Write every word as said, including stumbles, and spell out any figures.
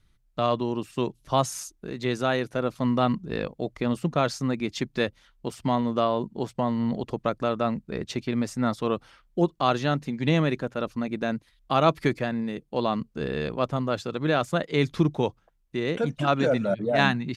daha doğrusu Fas, Cezayir tarafından e, okyanusun karşısına geçip de Osmanlı'da Osmanlı'nın o topraklardan e, çekilmesinden sonra o Arjantin, Güney Amerika tarafına giden Arap kökenli olan e, vatandaşlara bile aslında El Turco diye Tabii hitap ediliyor. Yani. yani